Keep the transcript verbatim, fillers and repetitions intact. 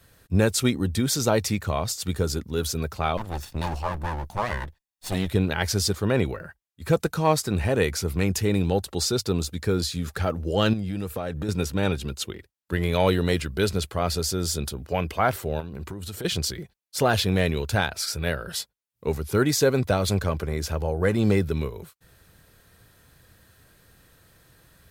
NetSuite reduces I T costs because it lives in the cloud with no hardware required, so you can access it from anywhere. You cut the cost and headaches of maintaining multiple systems because you've got one unified business management suite. Bringing all your major business processes into one platform improves efficiency, slashing manual tasks and errors. Over thirty-seven thousand companies have already made the move.